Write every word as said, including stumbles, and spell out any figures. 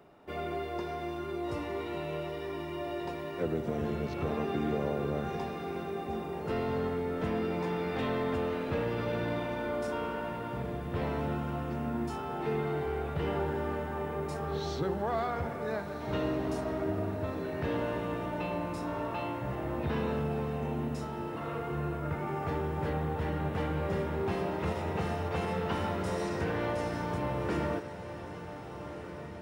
Everything is gonna be all right. So why, yeah.